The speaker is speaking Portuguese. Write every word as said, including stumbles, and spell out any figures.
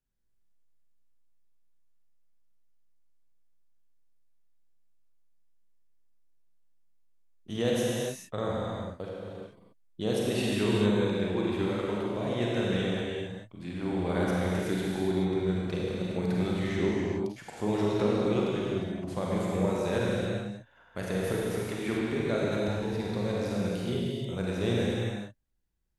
E antes, ah, pode- e antes desse jogo, né, do L D U, eles jogaram contra o Bahia também, né? Inclusive o Arrascaeta fez o gol ali no primeiro tempo, né, com oito minutos de jogo. Acho que foi um jogo tranquilo pro, pro Flamengo, foi um a zero, né? Mas também foi, foi aquele jogo pegado, né? Porque assim, eu tô analisando aqui, analisei, né?